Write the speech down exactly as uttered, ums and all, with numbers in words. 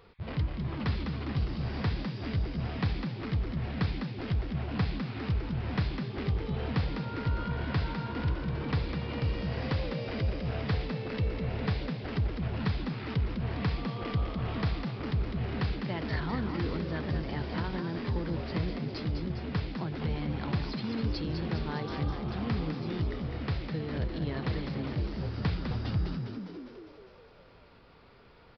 Vertrauen Sie unserem erfahrenen Produzententeam und wählen aus vielen Themenbereichen die Musik für Ihr Business.